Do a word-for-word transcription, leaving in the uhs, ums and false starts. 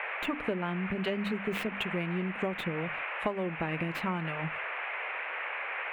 took the lamp and entered the subterranean grotto, followed by Gaetano.